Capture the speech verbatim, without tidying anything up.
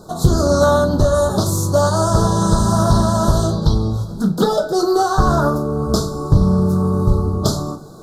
You'll understand, baby, now